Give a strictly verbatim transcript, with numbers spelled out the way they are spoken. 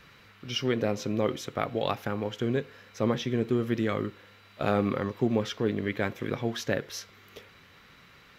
I've just written down some notes about what I found whilst doing it. So I'm actually going to do a video um, and record my screen and be going through the whole steps